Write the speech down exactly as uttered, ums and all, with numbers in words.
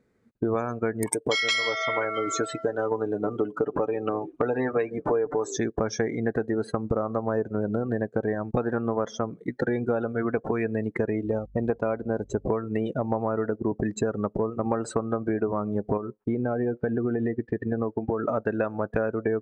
വിവാഹം കഴിഞ്ഞിട്ട് പതിനൊന്ന് വർഷമായെന്ന് വിശ്വസിക്കാനാകുന്നില്ലെന്നും ദുൽഖർ പറയുന്നു. വളരെ വൈകിപ്പോയ പോസ്റ്റ്, പക്ഷേ ഇന്നത്തെ ദിവസം ഭ്രാന്തമായിരുന്നു എന്ന് നിനക്കറിയാം. പതിനൊന്ന് വർഷം, ഇത്രയും കാലം എവിടെ പോയി എന്ന് എനിക്കറിയില്ല. എന്റെ താടി നിറച്ചപ്പോൾ, നീ അമ്മമാരുടെ ഗ്രൂപ്പിൽ ചേർന്നപ്പോൾ, നമ്മൾ സ്വന്തം വീട് വാങ്ങിയപ്പോൾ, ഈ നാഴിക കല്ലുകളിലേക്ക് തിരിഞ്ഞു നോക്കുമ്പോൾ, അതെല്ലാം മറ്റാരുടെയോ